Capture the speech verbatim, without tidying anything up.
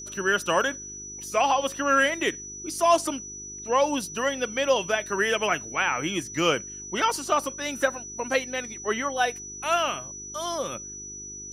career started. We saw how his career ended. We saw some throws during the middle of that career that were like, wow, he is good. We also saw some things that from, from Peyton Manning where you're like, uh, uh.